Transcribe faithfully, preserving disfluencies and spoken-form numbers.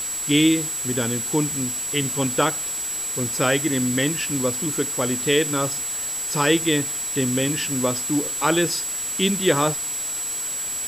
Geh mit deinen Kunden in Kontakt und zeige dem Menschen, was du für Qualitäten hast. Zeige dem Menschen, was du alles in dir hast.